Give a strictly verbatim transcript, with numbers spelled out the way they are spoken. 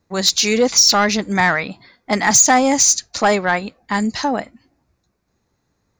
was Judith Sargent Murray, an essayist, playwright, and poet.